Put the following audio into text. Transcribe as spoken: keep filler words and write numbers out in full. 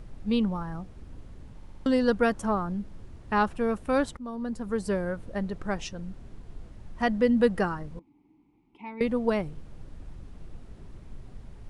Meanwhile, Louis Le Breton, after a first moment of reserve and depression, had been beguiled, carried away.